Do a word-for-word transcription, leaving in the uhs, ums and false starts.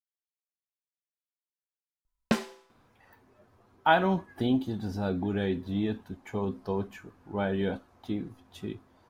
I don't think it's a good idea to throw touch radioactivity